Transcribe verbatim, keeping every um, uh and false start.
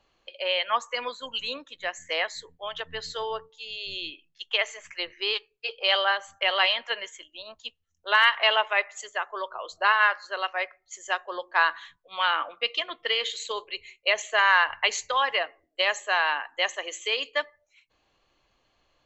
É, nós temos o link de acesso, onde a pessoa que, que quer se inscrever, ela, ela entra nesse link. Lá ela vai precisar colocar os dados, ela vai precisar colocar uma, um pequeno trecho sobre essa, a história dessa, dessa receita.